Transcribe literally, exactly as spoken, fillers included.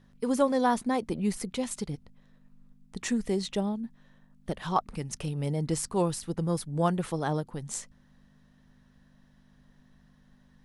It was only last night that you suggested it. The truth is, John, that Hopkins came in and discoursed with the most wonderful eloquence.